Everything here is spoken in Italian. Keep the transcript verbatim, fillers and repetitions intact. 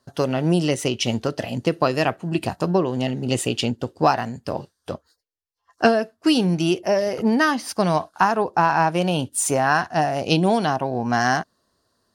attorno al milleseicentotrenta e poi verrà pubblicato a Bologna nel milleseicentoquarantotto. Uh, quindi uh, nascono a, Ro- a Venezia uh, e non a Roma